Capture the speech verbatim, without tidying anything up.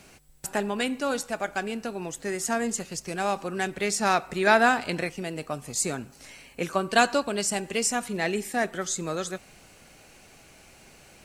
Hasta el momento, este aparcamiento, como ustedes saben, se gestionaba por una empresa privada en régimen de concesión. El contrato con esa empresa finaliza el próximo dos de